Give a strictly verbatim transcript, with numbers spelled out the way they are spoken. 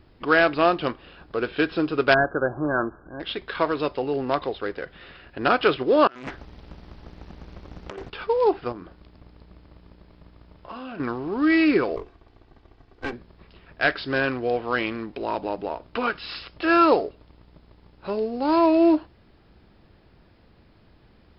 grabs onto him, but it fits into the back of the hand and actually covers up the little knuckles right there. And not just one, two of them. Unreal. And X-Men, Wolverine, blah, blah, blah. But still, hello?